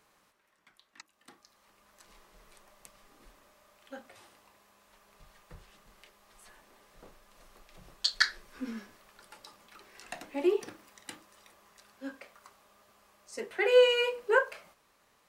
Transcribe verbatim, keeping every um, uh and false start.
Look. Ready? Look. Is it pretty? Look.